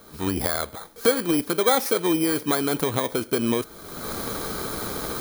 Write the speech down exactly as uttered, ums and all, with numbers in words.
rehab. Thirdly, for the last several years, my mental health has been most